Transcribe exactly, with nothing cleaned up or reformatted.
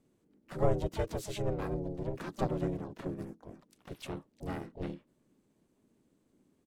그걸 이제 트위터 쓰시는 많은 분들은 가짜 도장이라고 표현을 했고요. 그쵸? 네. 네.